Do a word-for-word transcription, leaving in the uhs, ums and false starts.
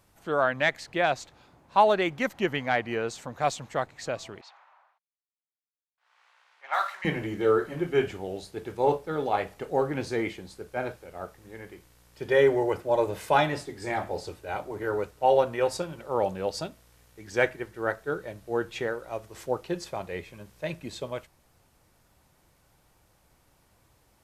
For our next guest, holiday gift-giving ideas from Custom Truck Accessories. In our community, there are individuals that devote their life to organizations that benefit our community. Today, we're with one of the finest examples of that. We're here with Paula Nielsen and Earl Nielsen, Executive Director and Board Chair of the four Kids Foundation, and thank you so much.